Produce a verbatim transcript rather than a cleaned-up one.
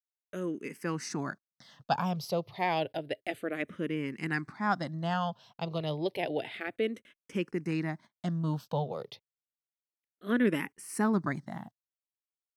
oh, it fell short. But I am so proud of the effort I put in. And I'm proud that now I'm going to look at what happened, take the data, and move forward. Honor that. Celebrate that.